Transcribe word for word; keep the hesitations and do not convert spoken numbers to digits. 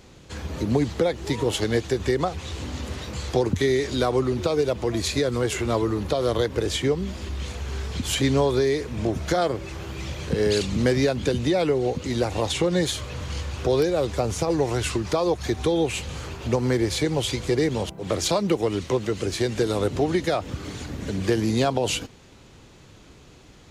Y muy prácticos en este tema, porque la voluntad de la policía no es una voluntad de represión, sino de buscar, eh, mediante el diálogo y las razones, poder alcanzar los resultados que todos nos merecemos y queremos. Conversando con el propio presidente de la República, delineamos